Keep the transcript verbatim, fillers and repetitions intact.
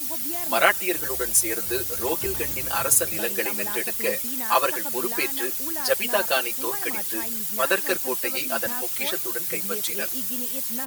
மராட்டியர்களுடன் சேர்ந்து ரோஹில்கண்டின் அரச நிலங்களை வென்றெடுக்க அவர்கள் பொறுப்பேற்று ஜபிதா கானை தோற்கடித்து பதர்கர் கோட்டையை அதன் பொக்கிஷத்துடன் கைப்பற்றினர்.